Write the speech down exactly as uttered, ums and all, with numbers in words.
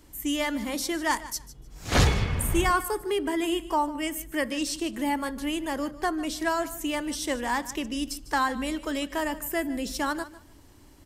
CM है शिवराज। सियासत में भले ही कांग्रेस प्रदेश के गृह मंत्री नरोत्तम मिश्रा और सीएम शिवराज के बीच तालमेल को लेकर अक्सर निशाना